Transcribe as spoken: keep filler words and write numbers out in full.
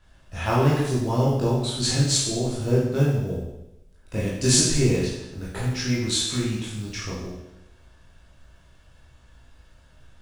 The howling of the wild dogs was henceforth heard no more. They had disappeared, and the country was freed from the trouble.